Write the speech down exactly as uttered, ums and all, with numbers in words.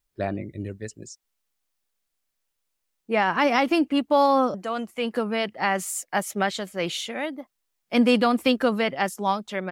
planning in their business. Yeah, I, I think people don't think of it as, as much as they should. And they don't think of it as long-term